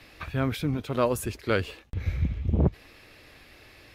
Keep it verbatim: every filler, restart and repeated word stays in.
Wir haben bestimmt eine tolle Aussicht gleich.